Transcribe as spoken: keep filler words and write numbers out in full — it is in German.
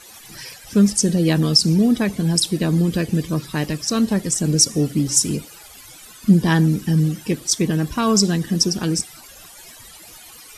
fünfzehnter Januar ist ein Montag, dann hast du wieder Montag, Mittwoch, Freitag, Sonntag ist dann das O B C. Und dann ähm, gibt es wieder eine Pause, dann kannst du es alles